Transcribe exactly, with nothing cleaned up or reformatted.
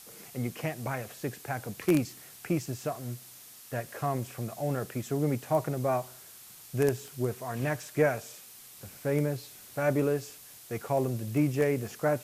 And you can't buy a six-pack of peace. Peace is something that comes from the owner of peace. So we're going to be talking about this with our next guest, the famous, fabulous, they call him the D J, the scratch